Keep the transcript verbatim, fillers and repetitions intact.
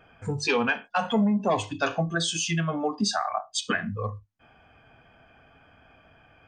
funzione, attualmente ospita il complesso cinema multisala Splendor.